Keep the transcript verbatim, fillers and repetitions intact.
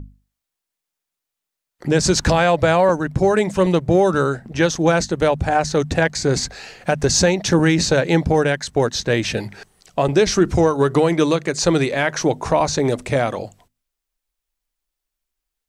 This is Kyle Bauer reporting from the border just west of El Paso, Texas, at the Saint Teresa Import-Export Station. On this report, we're going to look at some of the actual crossing of cattle.